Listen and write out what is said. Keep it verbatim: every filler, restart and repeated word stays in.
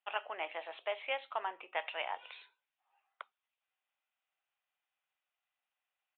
No reconeix les espècies com a entitats reals.